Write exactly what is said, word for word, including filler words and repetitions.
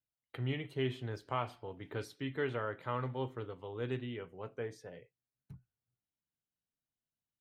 Communication is possible because speakers are accountable for the validity of what they say.